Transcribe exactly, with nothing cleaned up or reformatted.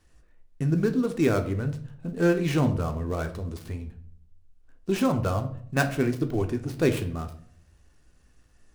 In the middle of the argument, an early gendarme arrived on the scene. The gendarme naturally supported the station master.